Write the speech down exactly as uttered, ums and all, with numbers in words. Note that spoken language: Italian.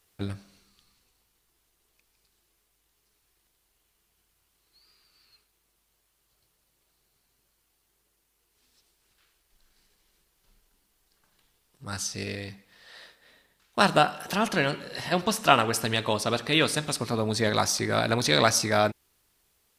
Ma se... Guarda, tra l'altro è un po' strana questa mia cosa, perché io ho sempre ascoltato musica classica e la musica classica